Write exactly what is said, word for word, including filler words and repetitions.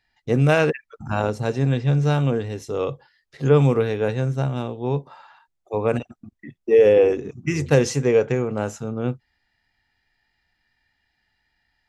옛날에는 다 사진을 현상을 해서 필름으로 해가 현상하고 보관해. 예, 디지털 시대가 되고 나서는